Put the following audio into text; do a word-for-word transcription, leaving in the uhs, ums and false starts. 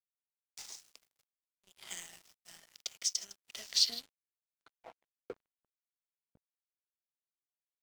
We have uh, textile production.